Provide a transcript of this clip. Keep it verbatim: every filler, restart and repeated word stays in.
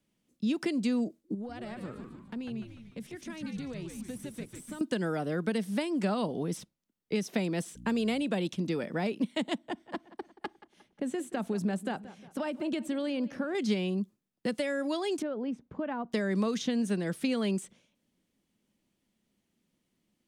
you can do whatever. I mean, if you're trying to do a specific something or other, but if Van Gogh is is famous, I mean, anybody can do it, right? Because his stuff was messed up. So I think it's really encouraging that they're willing to at least put out their emotions and their feelings